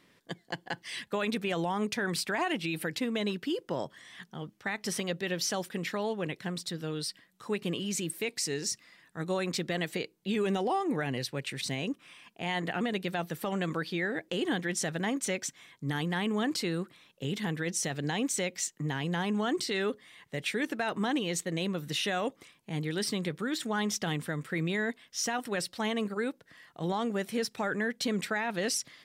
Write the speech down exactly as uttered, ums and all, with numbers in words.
going to be a long-term strategy for too many people. Uh, practicing a bit of self-control when it comes to those quick and easy fixes are going to benefit you in the long run, is what you're saying. And I'm going to give out the phone number here, eight hundred, seven nine six, nine nine one two, eight hundred, seven nine six, nine nine one two. The Truth About Money is the name of the show, and you're listening to Bruce Weinstein from Premier Southwest Planning Group, along with his partner, Tim Travis.